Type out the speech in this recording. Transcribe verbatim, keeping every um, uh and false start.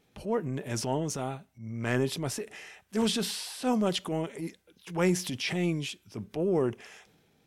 important as long as I managed my city. There was just so much going ways to change the board.